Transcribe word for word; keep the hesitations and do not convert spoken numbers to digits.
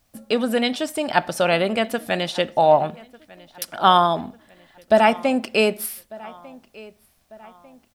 It was an interesting episode. I didn't get to finish it all. Um, but I think it's